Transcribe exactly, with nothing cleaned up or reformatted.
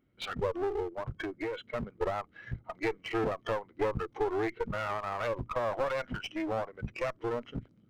It's like, well, we'll one or two guests coming, but I'm I'm getting through. I'm talking to the governor of Puerto Rico now, and I'll have a car. What entrance do you want him? At the Capitol entrance?